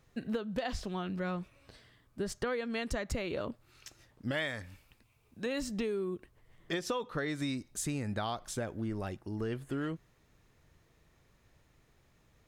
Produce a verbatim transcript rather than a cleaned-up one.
the best one, bro. The story of Manti Te'o. Man, this dude. It's so crazy seeing docs that we like live through.